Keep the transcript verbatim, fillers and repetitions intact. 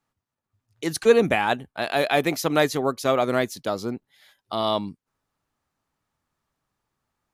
it's good and bad. I, I think some nights it works out, other nights it doesn't. Um,